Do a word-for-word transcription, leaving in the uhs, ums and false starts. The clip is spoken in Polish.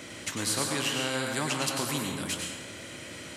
Myślmy sobie, że wiąże nas powinność.